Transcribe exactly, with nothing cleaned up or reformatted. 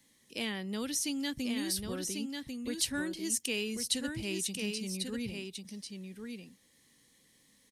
And noticing nothing and newsworthy, noticing nothing newsworthy, returned his gaze returned to the page and continued reading. Page and continued reading.